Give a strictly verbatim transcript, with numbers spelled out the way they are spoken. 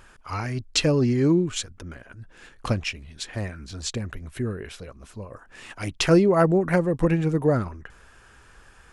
"I tell you," said the man, clenching his hands and stamping furiously on the floor, "I tell you I won't have her put into the ground."